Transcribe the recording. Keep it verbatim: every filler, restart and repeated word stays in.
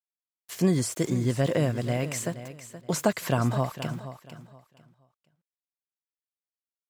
fnyste Iver överlägset och stack fram hakan.